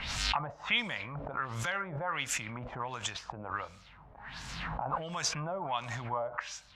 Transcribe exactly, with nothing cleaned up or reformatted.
I'm assuming that there are very, very few meteorologists in the room, and almost no one who works